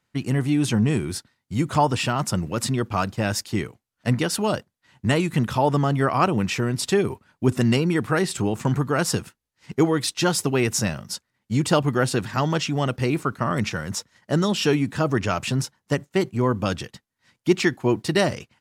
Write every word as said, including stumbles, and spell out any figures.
interviews or news, you call the shots on what's in your podcast queue. And guess what? Now you can call them on your auto insurance too, with the Name Your Price tool from Progressive. It works just the way it sounds. You tell Progressive how much you want to pay for car insurance, and they'll show you coverage options that fit your budget. Get your quote today